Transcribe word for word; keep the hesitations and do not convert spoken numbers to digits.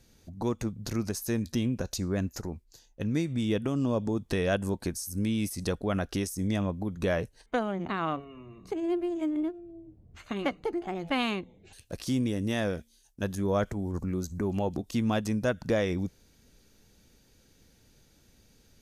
go to through the same thing that he went through. And maybe I don't know about the advocates. Me sijakuwa na kesi. Me I'm a good guy. Lakini yenyewe najua watu lose do mob. Okay, imagine that guy with